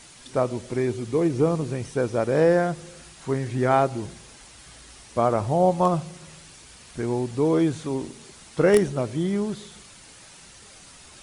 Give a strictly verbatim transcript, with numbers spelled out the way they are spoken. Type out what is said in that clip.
estado preso dois anos em Cesareia, foi enviado para Roma, pegou dois ou três navios,